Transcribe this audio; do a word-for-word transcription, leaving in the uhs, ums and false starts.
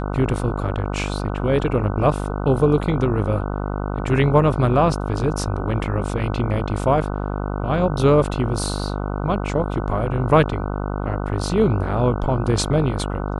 beautiful cottage situated on a bluff overlooking the river. During one of my last visits in the winter of eighteen ninety-five, I observed he was much occupied in writing. I presume now upon this manuscript.